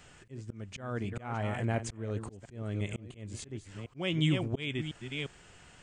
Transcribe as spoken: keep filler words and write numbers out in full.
is the majority guy, and that's a really cool feeling in Kansas City when you've waited